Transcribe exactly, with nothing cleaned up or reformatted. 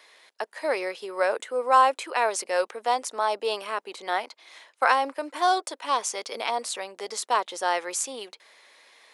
A courier, he wrote, who arrived two hours ago prevents my being happy tonight, for I am compelled to pass it in answering the dispatches I have received.